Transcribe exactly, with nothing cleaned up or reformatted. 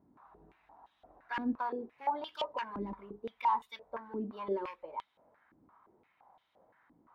Tanto el público como la crítica aceptó muy bien la ópera.